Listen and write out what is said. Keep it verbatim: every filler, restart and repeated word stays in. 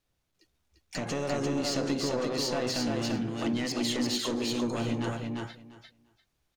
Katedradun izateko babesa izan nuen, baina ez gizonezko gehiengoarena.